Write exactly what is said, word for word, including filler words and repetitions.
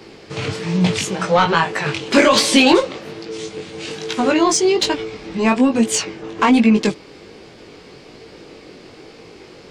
Hnusná klamárka. Prosím? Hovorilo si niečo? Ja vôbec. Ani by mi to